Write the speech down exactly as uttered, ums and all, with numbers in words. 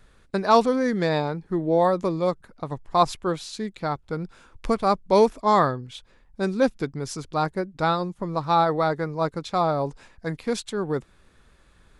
An elderly man who wore the look of a prosperous sea captain put up both arms and lifted Missus Blackett down from the high wagon like a child and kissed her with